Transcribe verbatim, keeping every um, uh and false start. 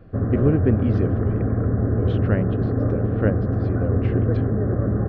It would have been easier for him with strangers instead of friends to see their retreat.